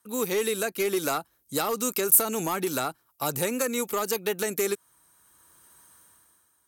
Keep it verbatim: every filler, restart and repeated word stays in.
ಯಾರಿಗೂ ಹೇಳಿಲ್ಲ ಕೇಳಿಲ್ಲ, ಯಾವ್ದೂ ಕೆಲ್ಸಾನೂ ಮಾಡಿಲ್ಲ, ಅದ್ಹೆಂಗ ನೀವ್ ಪ್ರಾಜೆಕ್ಟ್ ಡೆಡ್ಲೈನ್ ತೇಲಿ